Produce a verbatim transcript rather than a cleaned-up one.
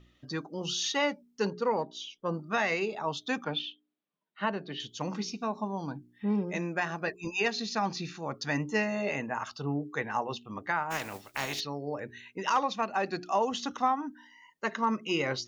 Natuurlijk ontzettend trots, want wij als Tukkers hadden dus het Songfestival gewonnen. Mm. En wij hebben in eerste instantie voor Twente en de Achterhoek en alles bij elkaar en over IJssel en, en alles wat uit het oosten kwam, dat kwam eerst.